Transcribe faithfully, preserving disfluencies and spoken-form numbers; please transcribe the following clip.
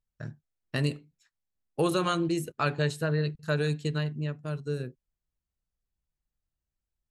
Yani o zaman biz arkadaşlar karaoke night mi yapardık?